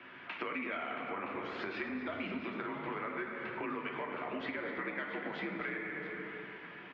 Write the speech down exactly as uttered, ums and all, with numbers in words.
Todavía, bueno, pues sesenta minutos tenemos por delante con lo mejor de la música electrónica, como siempre.